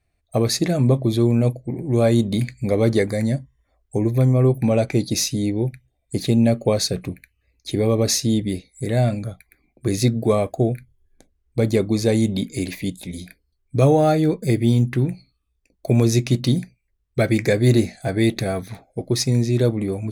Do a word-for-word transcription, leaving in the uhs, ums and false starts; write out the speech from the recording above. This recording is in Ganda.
Abasiraamu bakuza olunaku lwa Eid nga bajaganya oluvannyuma lw'okumalako ekisiibo eky'ennaku asatu kye baba basiibye era nga bwe ziggwaako bajaguza Eid el-Fitr. Bawaayo ebintu ku muzikiti babigabire abeetaavu okusinziira buli omu